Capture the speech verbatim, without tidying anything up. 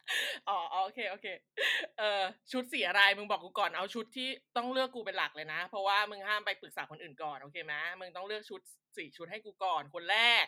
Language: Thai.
อ๋อ โอเค ๆ เออ ชุดสีอะไร มึงบอกกูก่อน เอาชุดที่ต้องเลือกกูเป็นหลักเลยนะ เพราะว่ามึงห้ามไปปรึกษาคนอื่นก่อน โอเคไหม มึงต้องเลือกชุด สี่ ชุดให้กูก่อนคนแรก